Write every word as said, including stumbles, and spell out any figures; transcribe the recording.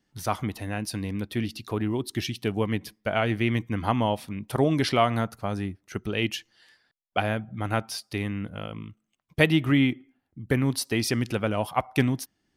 Sachen mit hineinzunehmen. Natürlich die Cody Rhodes-Geschichte, wo er mit, bei A E W mit einem Hammer auf den Thron geschlagen hat, quasi Triple H. Äh, man hat den ähm, Pedigree benutzt, der ist ja mittlerweile auch abgenutzt.